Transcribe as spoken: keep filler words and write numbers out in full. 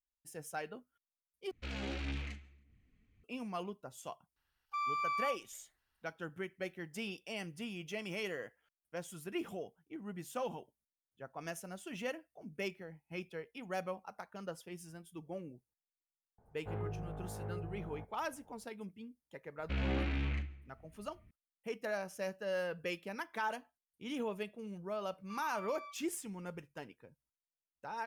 Sidle e em uma luta só. Luta três. doutor Britt Baker, D M D e Jamie Hayter versus Riho e Ruby Soho. Já começa na sujeira, com Baker, Hayter e Rebel atacando as faces antes do gongo. Baker continua trucidando Riho e quase consegue um pin, que é quebrado na confusão. Hayter acerta Baker na cara e Riho vem com um roll-up marotíssimo na britânica. Tá